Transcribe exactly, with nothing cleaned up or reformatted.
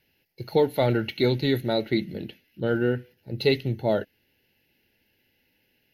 The court found her guilty of maltreatment, murder, and taking part